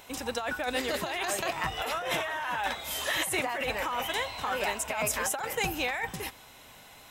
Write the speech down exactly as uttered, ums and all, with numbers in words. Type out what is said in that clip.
to the dog pound in your place? Oh, yeah. Oh, yeah. You seem Definitely. pretty confident. Confidence oh, yeah. counts for confident. something here.